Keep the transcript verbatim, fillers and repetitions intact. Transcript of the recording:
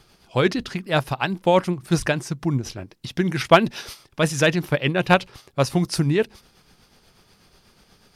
Heute trägt er Verantwortung fürs ganze Bundesland. Ich bin gespannt, was sich seitdem verändert hat, was funktioniert.